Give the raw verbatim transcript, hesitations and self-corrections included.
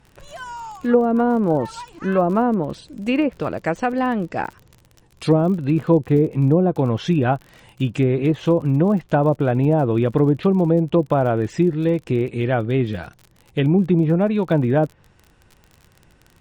Lo amamos, lo amamos, directo a la Casa Blanca. Trump dijo que no la conocía y que eso no estaba planeado y aprovechó el momento para decirle que era bella. El multimillonario candidato